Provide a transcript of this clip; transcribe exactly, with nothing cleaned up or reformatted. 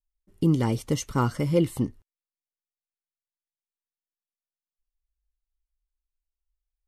in leichter Sprache helfen.